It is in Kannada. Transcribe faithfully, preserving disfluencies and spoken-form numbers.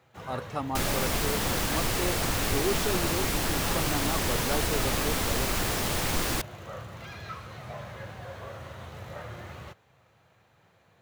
ಅರ್ಥ ಮಾಡ್ಕೊಳ್ಳೋಕ್ಕೆ ಮತ್ತು ದೋಷ ಇರೋ ಈ ಉತ್ಪನ್ನನ ಬದಲಾಯಿಸೋದಕ್ಕೆ ಪ್ರಯತ್ನ.